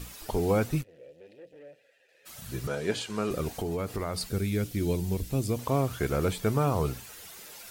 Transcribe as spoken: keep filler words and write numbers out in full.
قواته، بما يشمل القوات العسكرية والمرتزقة خلال اجتماع